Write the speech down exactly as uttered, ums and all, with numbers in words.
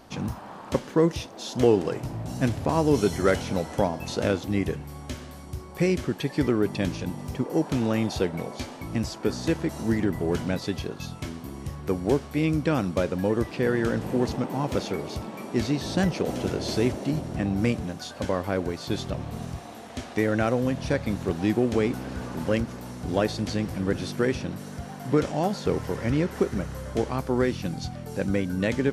Approach slowly and follow the directional prompts as needed. Pay particular attention to open lane signals and specific reader board messages. The work being done by the motor carrier enforcement officers is essential to the safety and maintenance of our highway system. They are not only checking for legal weight, length, licensing, and registration, but also for any equipment or operations that may negatively